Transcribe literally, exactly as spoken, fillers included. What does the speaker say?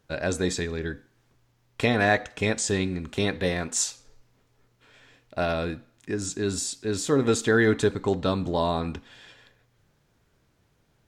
uh, as they say later, can't act, can't sing, and can't dance, uh, is is is sort of a stereotypical dumb blonde.